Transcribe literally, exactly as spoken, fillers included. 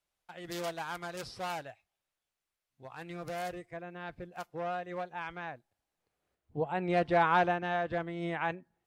والعمل الصالح، وأن يبارك لنا في الأقوال والأعمال، وأن يجعلنا جميعا